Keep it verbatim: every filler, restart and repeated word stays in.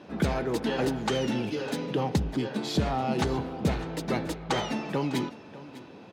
Gado, are you ready? Don't be shy, yo. Rap, rap, rap, don't be